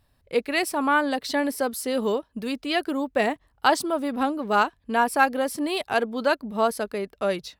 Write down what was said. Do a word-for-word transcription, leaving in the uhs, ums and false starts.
एकरे समान लक्षणसब सेहो द्वितीयक रूपेँ अश्म विभङ्ग वा नासाग्रसनी अर्बुदक भऽ सकैत अछि।